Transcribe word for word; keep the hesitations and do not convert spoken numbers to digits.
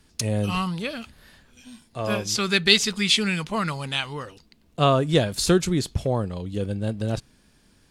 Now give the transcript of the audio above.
And um, yeah. Um, so they're basically shooting a porno in that world. Uh, yeah. If surgery is porno, yeah, then that, then that's